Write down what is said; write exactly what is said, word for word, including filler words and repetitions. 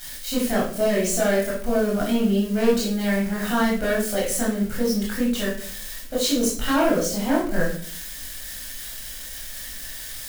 She felt very sorry for poor little Amy, raging there in her high berth like some imprisoned creature, but she was powerless to help her.